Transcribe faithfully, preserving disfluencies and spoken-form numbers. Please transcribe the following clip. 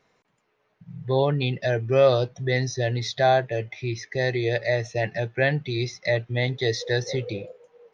Born in Arbroath, Benson started his career as an apprentice at Manchester City.